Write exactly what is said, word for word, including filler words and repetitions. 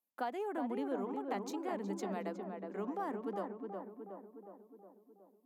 கதையோட முடிவு ரொம்ப டச்சிங்கா இருந்துச்சு மேடம். ரொம்ப அற்புதம்.